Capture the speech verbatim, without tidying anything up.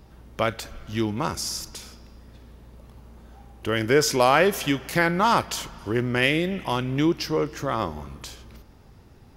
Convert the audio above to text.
But you must. During this life, you cannot remain on neutral ground.